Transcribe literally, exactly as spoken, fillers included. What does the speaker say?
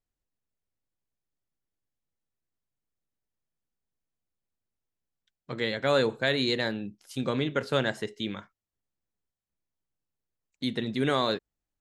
Ok, acabo de buscar y eran cinco mil personas, se estima. Y treinta y uno